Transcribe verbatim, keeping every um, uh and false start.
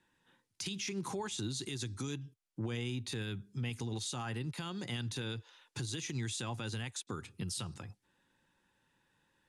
Teaching courses is a good way to make a little side income and to position yourself as an expert in something.